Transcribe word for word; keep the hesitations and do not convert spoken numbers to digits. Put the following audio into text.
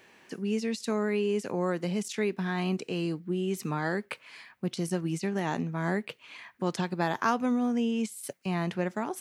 Weezer stories or the history behind a Weez mark, which is a Weezer Latin mark. We'll talk about an album release and whatever else